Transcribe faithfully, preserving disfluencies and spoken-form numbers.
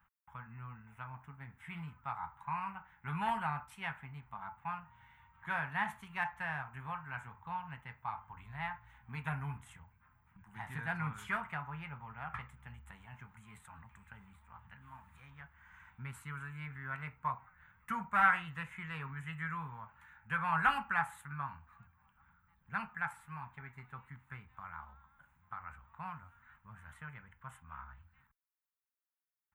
nous avons tout de même fini par apprendre, le monde entier a fini par apprendre que l'instigateur du vol de la Joconde n'était pas Apollinaire, mais D'Annunzio. C'est D'Annunzio qui a envoyé le voleur, qui était un Italien, j'ai oublié son nom, tout ça, une histoire tellement vieille. Mais si vous aviez vu à l'époque tout Paris défiler au musée du Louvre devant l'emplacement, l'emplacement qui avait été occupé par la, par la Joconde, bon, je vous assure, il y avait de quoi se marrer.